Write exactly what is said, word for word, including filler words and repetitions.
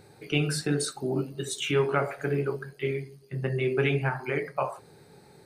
The Kings Hill School is geographically located in the neighbouring hamlet of